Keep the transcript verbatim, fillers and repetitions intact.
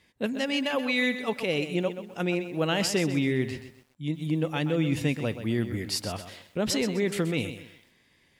I mean, not weird. Okay, you know, I mean, when I say weird, you you know, I know you think like weird, weird stuff, but I'm saying weird for me.